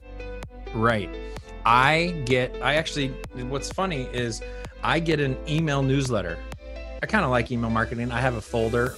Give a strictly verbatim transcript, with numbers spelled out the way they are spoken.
Right. I get, I actually, what's funny is I get an email newsletter. I kind of like email marketing. I have a folder